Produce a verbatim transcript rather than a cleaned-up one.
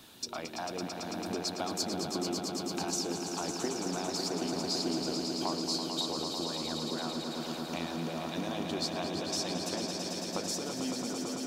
I added this bouncing the broom acid. I created a mask so that you can see the parts sort of laying on the ground. And, uh, and then I just added that same tint. But instead of using